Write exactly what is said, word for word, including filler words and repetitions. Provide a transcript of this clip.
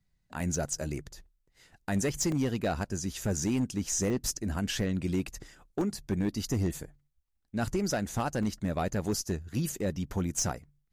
Einsatz erlebt. Ein sechzehnjähriger hatte sich versehentlich selbst in Handschellen gelegt und benötigte Hilfe. Nachdem sein Vater nicht mehr weiter wusste, rief er die Polizei.